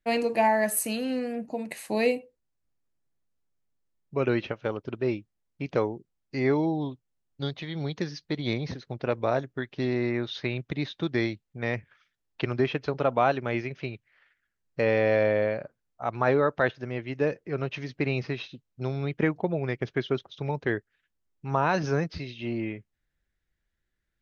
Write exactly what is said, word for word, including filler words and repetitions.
Foi em lugar assim? Como que foi? Boa noite, Rafaela, tudo bem? Então, eu não tive muitas experiências com trabalho porque eu sempre estudei, né? Que não deixa de ser um trabalho, mas enfim, é, a maior parte da minha vida eu não tive experiências num emprego comum, né? Que as pessoas costumam ter. Mas antes de,